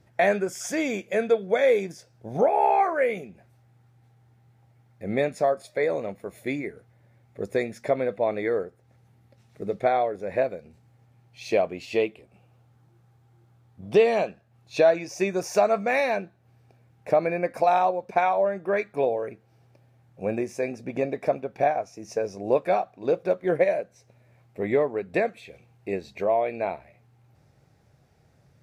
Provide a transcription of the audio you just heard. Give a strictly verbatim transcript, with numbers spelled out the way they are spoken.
and the sea and the waves roaring. And men's hearts failing them for fear, for things coming upon the earth, for the powers of heaven shall be shaken. Then shall you see the Son of Man coming in a cloud with power and great glory. When these things begin to come to pass, he says, look up, lift up your heads, for your redemption is drawing nigh.